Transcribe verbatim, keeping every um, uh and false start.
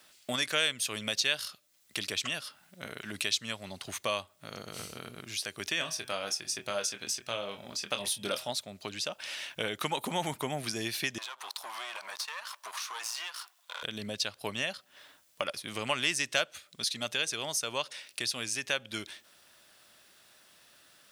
On est quand même sur une matière qu'est le cachemire. Euh, le cachemire, on n'en trouve pas euh, juste à côté. Hein, c'est pas, c'est, c'est pas, c'est, c'est pas, c'est pas dans le sud de la France qu'on produit ça. Euh, comment, comment, comment vous avez fait déjà pour trouver la matière, pour choisir euh, les matières premières? Voilà, c'est vraiment les étapes. Ce qui m'intéresse, c'est vraiment de savoir quelles sont les étapes de